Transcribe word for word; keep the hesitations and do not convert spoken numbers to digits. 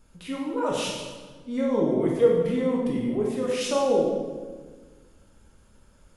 You must. You, with your beauty, with your soul.